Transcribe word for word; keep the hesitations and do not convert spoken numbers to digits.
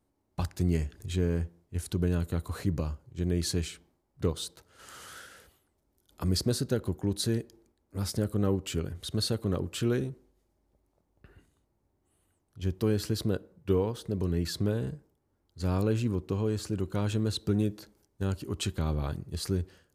patně, že je v tobě nějaká jako chyba, že nejseš dost. A my jsme se to jako kluci vlastně jako naučili. Jsme se jako naučili, že to, jestli jsme dost nebo nejsme, záleží od toho, jestli dokážeme splnit nějaké očekávání. Jestli